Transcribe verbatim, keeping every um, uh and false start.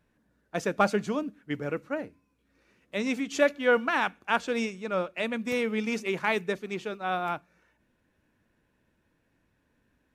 I said, Pastor June, we better pray. And if you check your map, actually, you know, M M D A released a high definition uh,